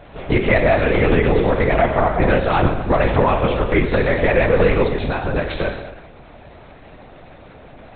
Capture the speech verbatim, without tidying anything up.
You can't have any illegals working at our property. That's, I'm running for office, for Pete's sake. I can't have illegals. It's not the next step.